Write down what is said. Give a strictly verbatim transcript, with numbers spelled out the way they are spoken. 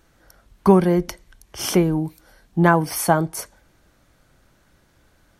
Gwryd, lliw, nawddsant.